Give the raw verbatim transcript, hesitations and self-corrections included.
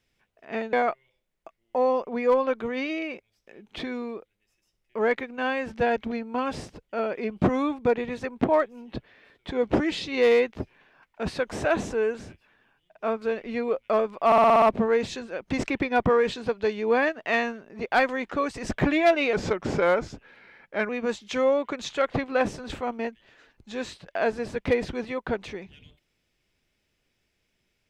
And uh, all we all agree to recognize that we must uh, improve, but it is important to appreciate uh, successes of the U of our operations, uh, peacekeeping operations of the U N, and the Ivory Coast is clearly a success, and we must draw constructive lessons from it, just as is the case with your country.